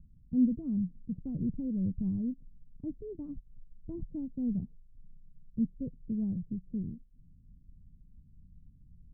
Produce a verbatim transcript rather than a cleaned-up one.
And again, the sprightly tailor replies, I see that, but I'll show this, and stitched away at his trees.